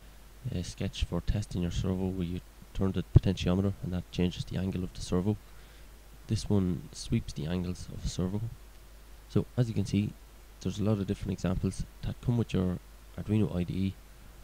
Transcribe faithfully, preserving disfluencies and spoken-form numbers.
uh, sketch for testing your servo, where you turn the potentiometer and that changes the angle of the servo. This one sweeps the angles of a servo. So as you can see, there's a lot of different examples that come with your Arduino I D E,